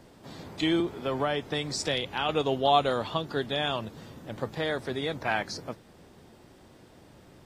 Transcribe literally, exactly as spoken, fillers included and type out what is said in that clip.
Do the right thing, stay out of the water, hunker down, and prepare for the impacts of